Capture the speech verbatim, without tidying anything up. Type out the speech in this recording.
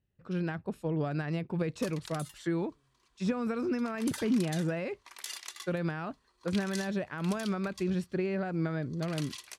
akože na kofolu a na nejakú večeru slabšiu. Čiže on zrazu nemal ani peniaze, ktoré mal. To znamená, že a moja mama tým, že strieľa, máme, no len